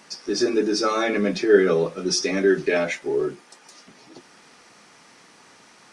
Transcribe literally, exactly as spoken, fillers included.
is in the design and material of the standard dashboard.